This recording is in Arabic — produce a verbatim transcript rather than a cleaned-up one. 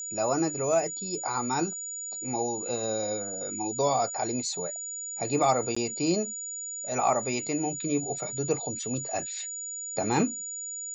لو انا دلوقتي عملت مو... آه، موضوع تعليم السواقه، هجيب عربيتين. العربيتين ممكن يبقوا في حدود ال خمسمائة ألف. تمام.